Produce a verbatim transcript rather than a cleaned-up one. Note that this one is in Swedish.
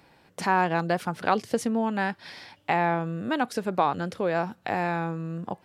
tärande, framförallt för Simone. Um, men också för barnen tror jag. Um, och